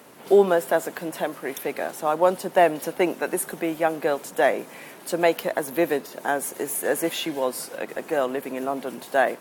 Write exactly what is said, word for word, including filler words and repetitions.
almost as a contemporary figure. So I wanted them to think that this could be a young girl today, to make it as vivid as, as, as if she was a, a girl living in London today.